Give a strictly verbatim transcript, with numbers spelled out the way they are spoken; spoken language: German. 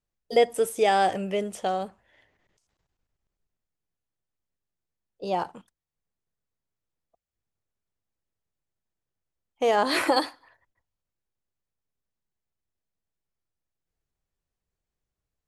Letztes Jahr im Winter. Ja. Ja.